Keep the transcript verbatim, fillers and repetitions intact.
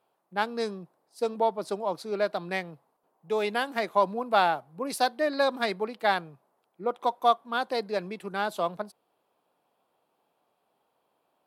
นางหนึ่งซึ่งบ่ประสงค์ออกชื่อและตำแหน่งโดยนางให้ข้อมูลว่าบริษัทได้เริ่มให้บริการรถก๊อกๆมาแต่เดือนมิถุนายนสองพัน